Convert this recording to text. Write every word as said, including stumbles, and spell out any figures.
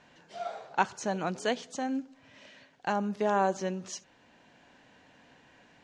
achtzehn und sechzehn. Ähm, wir sind